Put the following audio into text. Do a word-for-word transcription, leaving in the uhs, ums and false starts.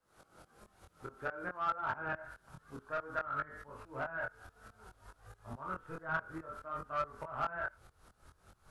जो चलने वाला है उसका विधान अनेक पशु है, मनुष्य जाति अत्यंत अल्प है।